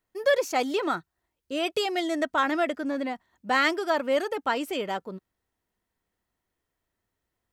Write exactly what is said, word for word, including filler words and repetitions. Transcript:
എന്തൊരു ശല്യമാ! എ.ടി.എമ്മിൽ നിന്ന് പണമെടുക്കുന്നതിന് ബാങ്കുകാർ വെറുതെ പൈസ ഈടാക്കുന്നു.